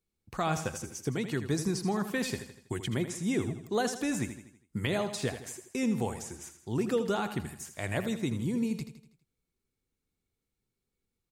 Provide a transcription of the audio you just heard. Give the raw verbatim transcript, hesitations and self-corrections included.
processes to make your business more efficient, which makes you less busy. Mail checks, invoices, legal documents, and everything you need to